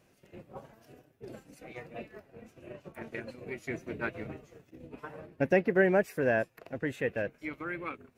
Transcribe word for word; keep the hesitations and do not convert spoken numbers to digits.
I have no issues with that unit. Uh, thank you very much for that. I appreciate that. You're very welcome.